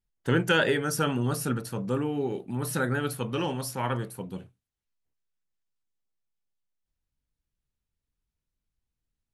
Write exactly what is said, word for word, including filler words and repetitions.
طب انت ايه مثلا ممثل بتفضله؟ ممثل اجنبي بتفضله وممثل عربي بتفضله؟